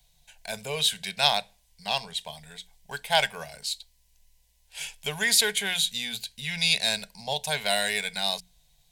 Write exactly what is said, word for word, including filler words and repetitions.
and those who did not, non-responders, were categorized. The researchers used uni and multivariate analysis